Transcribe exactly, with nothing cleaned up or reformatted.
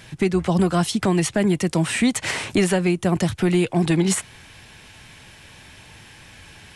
pédopornographiques en Espagne étaient en fuite. Ils avaient été interpellés en deux mille six.